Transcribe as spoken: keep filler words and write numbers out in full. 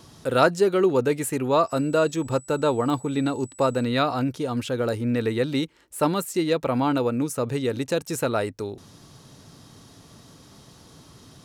ರಾಜ್ಯಗಳು ಒದಗಿಸಿರುವ ಅಂದಾಜು ಭತ್ತದ ಒಣಹುಲ್ಲಿನ ಉತ್ಪಾದನೆಯ ಅಂಕಿ ಅಂಶಗಳ ಹಿನ್ನೆಲೆಯಲ್ಲಿ ಸಮಸ್ಯೆಯ ಪ್ರಮಾಣವನ್ನು ಸಭೆಯಲ್ಲಿ ಚರ್ಚಿಸಲಾಯಿತು.